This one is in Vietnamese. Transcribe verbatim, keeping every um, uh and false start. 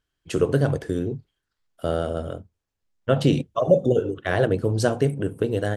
chủ động tất cả mọi thứ. Ờ, nó chỉ có bất lợi một cái là mình không giao tiếp được với người ta